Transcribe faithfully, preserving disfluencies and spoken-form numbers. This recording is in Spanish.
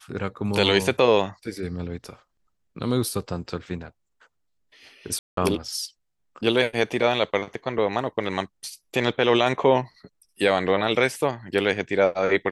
Era ¿Te lo viste como, todo? sí, sí, me lo vi todo. No me gustó tanto el final. Esperaba Yo, más. yo lo dejé tirado en la parte cuando, mano, cuando el man pues, tiene el pelo blanco y abandona el resto. Yo lo dejé tirado ahí